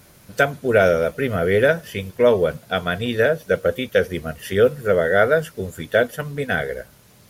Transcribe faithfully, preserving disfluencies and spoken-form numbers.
En temporada de primavera s'inclouen amanides de petites dimensions, de vegades confitats en vinagre.